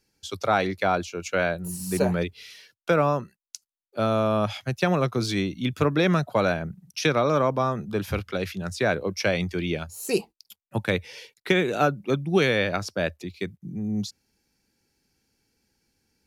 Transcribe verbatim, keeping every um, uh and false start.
sottrae il calcio, cioè dei sì. numeri. Però uh, mettiamola così, il problema qual è? C'era la roba del fair play finanziario, cioè in teoria. Sì. Ok, che ha, ha due aspetti che mh,